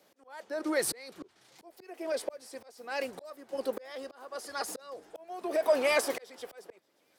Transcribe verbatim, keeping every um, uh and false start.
Dando o exemplo. Confira quem mais pode se vacinar em gov ponto br barra vacinação. O mundo reconhece o que a gente faz bem.